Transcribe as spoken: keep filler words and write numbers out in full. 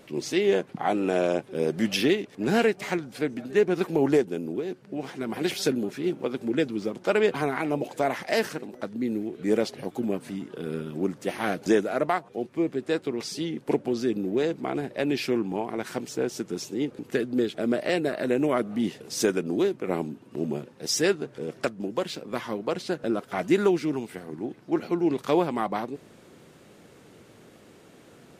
تونسيه، عندنا بيدجي. نهار يتحل في البلاد هذوك اولاد النواب واحنا ما احناش نسلموا فيه، وهذوك اولاد وزاره التربيه. احنا عندنا مقترح اخر مقدمينه لرئاسه الحكومه في والاتحاد زائد اربعه. اون بو بيتيتر اوسي بروبوزي النواب معناها ان شولمون على خمسه ست سنين نتاع ادماج. اما انا انا نوعد به الساده النواب راهم هما الساده قدموا برشا ضحوا برشا، الا قاعدين لوجوا لهم في حلول، والحلول نلقاوها مع بعض.